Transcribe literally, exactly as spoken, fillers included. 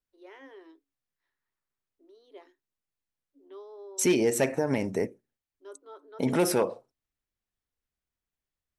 Ya, mira, no, Sí, exactamente. no, no, no tenía. Incluso,